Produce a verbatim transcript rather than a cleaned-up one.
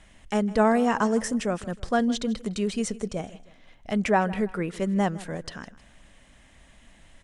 And Darya Alexandrovna plunged into the duties of the day, and drowned her grief in them for a time.